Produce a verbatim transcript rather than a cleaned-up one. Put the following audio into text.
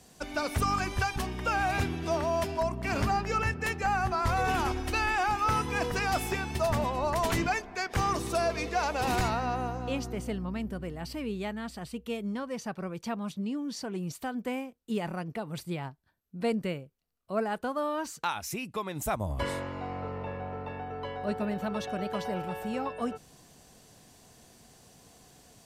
Estar sola está contento porque el radio le te llama. Deja lo que esté haciendo y vente por Sevillana. Este es el momento de las sevillanas, así que no desaprovechamos ni un solo instante y arrancamos ya. Vente. Hola a todos. Así comenzamos. Hoy comenzamos con Ecos del Rocío. Hoy